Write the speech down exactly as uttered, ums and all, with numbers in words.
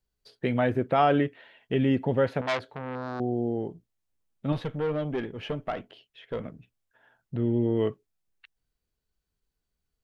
tem mais detalhe. Ele conversa mais com o... Eu não sei o primeiro nome dele, o Sean Pike, acho que é o nome. Do...